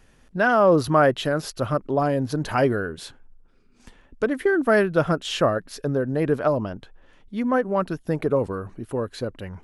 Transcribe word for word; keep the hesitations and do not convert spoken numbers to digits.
Now's my chance to hunt lions and tigers. But if you're invited to hunt sharks in their native element, you might want to think it over before accepting.